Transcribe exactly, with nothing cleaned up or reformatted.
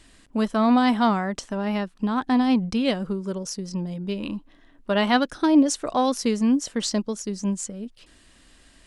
with all my heart, though I have not an idea who little Susan may be. But I have a kindness for all Susans, for simple Susan's sake.